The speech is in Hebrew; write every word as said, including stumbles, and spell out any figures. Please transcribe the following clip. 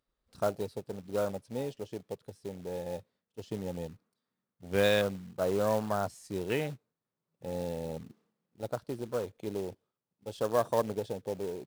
התחלתי לעשות את אתגר עם עצמי, שלושים פודקאסטים ב-שלושים ימים. וביום העשירי, לקחתי איזה ברייק, כאילו, בשבוע האחרון בגלל שאני פה